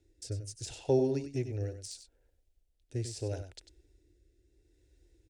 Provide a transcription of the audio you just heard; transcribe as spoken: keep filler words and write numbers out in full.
Since this holy ignorance, they slept.